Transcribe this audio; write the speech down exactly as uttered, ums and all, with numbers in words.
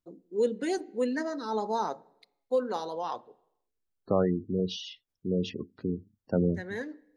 والبيض واللبن على بعض، كله على بعضه. طيب ماشي ماشي اوكي تمام. تمام.